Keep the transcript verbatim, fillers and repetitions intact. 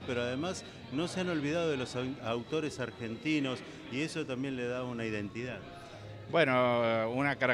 Pero además no se han olvidado de los autores argentinos y eso también le da una identidad. Bueno, una característica